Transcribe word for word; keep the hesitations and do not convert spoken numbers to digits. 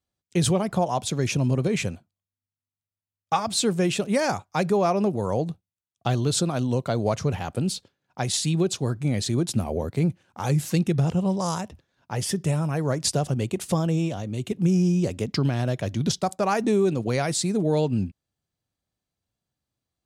is what I call observational motivation. Observational. Yeah, I go out in the world. I listen, I look, I watch what happens. I see what's working. I see what's not working. I think about it a lot. I sit down, I write stuff. I make it funny. I make it me. I get dramatic. I do the stuff that I do and the way I see the world. And